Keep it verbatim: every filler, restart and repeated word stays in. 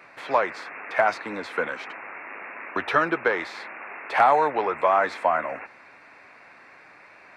Flights, tasking is finished. Return to base. Tower will advise final.